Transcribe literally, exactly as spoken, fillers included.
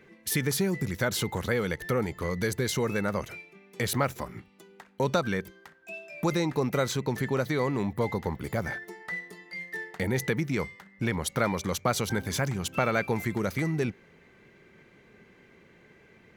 Si desea utilizar su correo electrónico desde su ordenador, smartphone o tablet, puede encontrar su configuración un poco complicada. En este vídeo le mostramos los pasos necesarios para la configuración del